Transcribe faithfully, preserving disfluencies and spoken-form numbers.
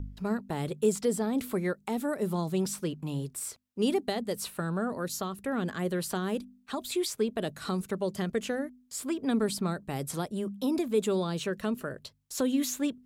Smart Bed is designed for your ever-evolving sleep needs. Need a bed that's firmer or softer on either side? Helps you sleep at a comfortable temperature? Sleep Number Smart Beds let you individualize your comfort, so you sleep